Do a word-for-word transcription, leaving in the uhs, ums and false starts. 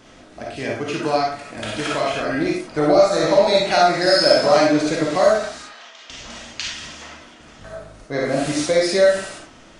a can butcher block and a dishwasher underneath. There was a homemade counter here that Brian just took apart. We have an empty space here.